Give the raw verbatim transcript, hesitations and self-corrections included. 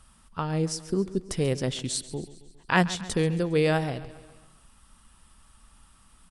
eyes filled with tears as she spoke, and she turned away her head.